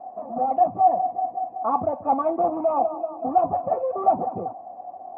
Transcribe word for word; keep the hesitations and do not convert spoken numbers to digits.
Model से आप commando बुलाओ, बुला सकते हैं नहीं बुला सकते?